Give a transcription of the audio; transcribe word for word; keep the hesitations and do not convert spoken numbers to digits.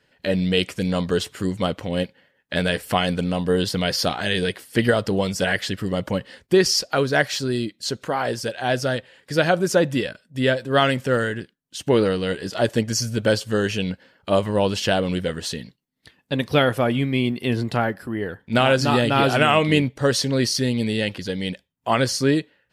and make the numbers prove my point. And I find the numbers in my side, I like figure out the ones that actually prove my point. This, I was actually surprised that as I, because I have this idea, the, uh, the rounding third, spoiler alert, is I think this is the best version of Aroldis Chapman we've ever seen. And to clarify, you mean in his entire career? Not, not as a not, Yankee. Not as a I don't Yankee. mean personally seeing in the Yankees. I mean, honestly,